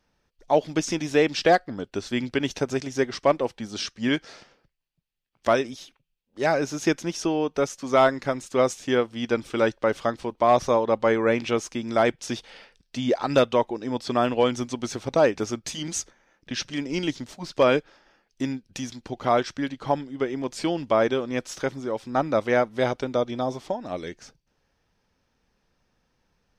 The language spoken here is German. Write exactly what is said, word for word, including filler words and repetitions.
auch ein bisschen dieselben Stärken mit. Deswegen bin ich tatsächlich sehr gespannt auf dieses Spiel, weil ich, ja, es ist jetzt nicht so, dass du sagen kannst, du hast hier, wie dann vielleicht bei Frankfurt Barca oder bei Rangers gegen Leipzig, die Underdog und emotionalen Rollen sind so ein bisschen verteilt. Das sind Teams, die spielen ähnlichen Fußball in diesem Pokalspiel, die kommen über Emotionen beide und jetzt treffen sie aufeinander. Wer, wer hat denn da die Nase vorn, Alex?